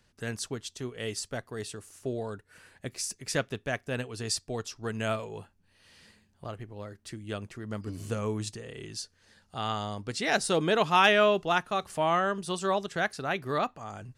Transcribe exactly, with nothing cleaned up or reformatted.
then switched to a Spec Racer Ford, ex- except that back then it was a sports Renault. A lot of people are too young to remember mm. those days. Um, but yeah, so Mid-Ohio, Blackhawk Farms, those are all the tracks that I grew up on.